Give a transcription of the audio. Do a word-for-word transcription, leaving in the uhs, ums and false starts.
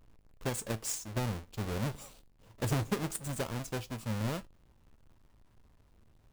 Press X then to win. Also wenigstens diese ein, zwei Stufen mehr.